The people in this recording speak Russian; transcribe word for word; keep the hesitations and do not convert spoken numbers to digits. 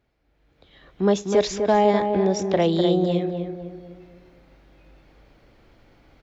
Мастерская настроения.